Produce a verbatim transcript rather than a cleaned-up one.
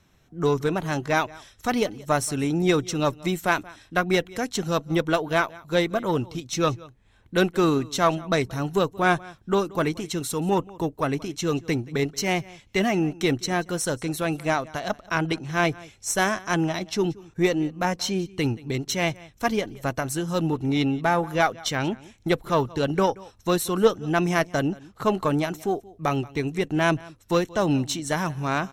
Đối với mặt hàng gạo, phát hiện và xử lý nhiều trường hợp vi phạm, đặc biệt các trường hợp nhập lậu gạo gây bất ổn thị trường. Đơn cử trong bảy tháng vừa qua, đội quản lý thị trường số một, Cục Quản lý Thị trường tỉnh Bến Tre tiến hành kiểm tra cơ sở kinh doanh gạo tại ấp An Định hai, xã An Ngãi Trung, huyện Ba Chi, tỉnh Bến Tre, phát hiện và tạm giữ hơn một nghìn bao gạo trắng nhập khẩu từ Ấn Độ với số lượng năm mươi hai tấn, không có nhãn phụ bằng tiếng Việt Nam với tổng trị giá hàng hóa